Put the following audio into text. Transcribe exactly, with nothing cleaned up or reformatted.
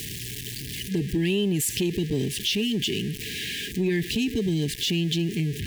the brain is capable of changing, we are capable of changing and